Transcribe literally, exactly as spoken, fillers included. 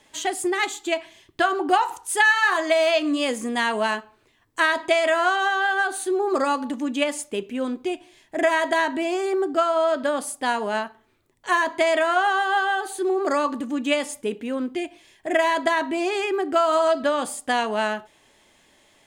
szesnaście, tom go wcale nie znała. A teraz mum rok dwudziesty piąty, rada bym go dostała. A teraz mum rok dwudziesty piąty, rada bym go dostała.